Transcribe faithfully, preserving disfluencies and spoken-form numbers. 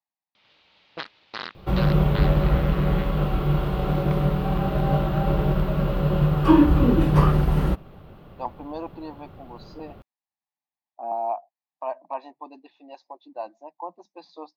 Então, primeiro eu queria ver com você, uh, para a gente poder definir as quantidades, né? Quantas pessoas